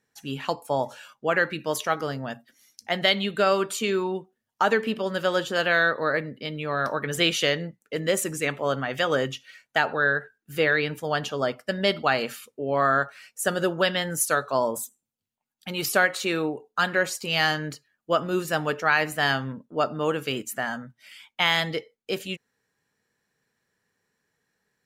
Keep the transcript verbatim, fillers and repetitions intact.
to be helpful? What are people struggling with? And then you go to other people in the village that are, or in, in your organization, in this example, in my village, that were very influential, like the midwife or some of the women's circles. And you start to understand what moves them, what drives them, what motivates them. And if you